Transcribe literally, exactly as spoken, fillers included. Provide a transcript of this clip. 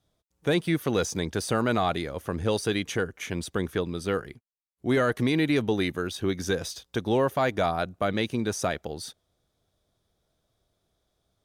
Thank you for listening to sermon audio from Hill City Church in Springfield, Missouri. We are a community of believers who exist to glorify God by making disciples